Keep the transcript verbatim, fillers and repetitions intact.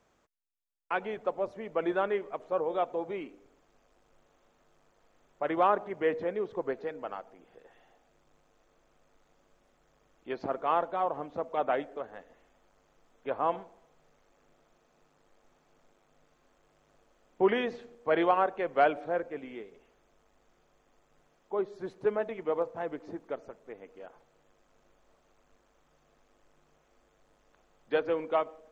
त्यागी, तपस्वी, बलिदानी अफसर होगा तो भी परिवार की बेचैनी उसको बेचैन बनाती है। ये सरकार का और हम सबका दायित्व है कि हम पुलिस परिवार के वेलफेयर के लिए कोई सिस्टमैटिक व्यवस्थाएं विकसित कर सकते हैं क्या? जैसे उनका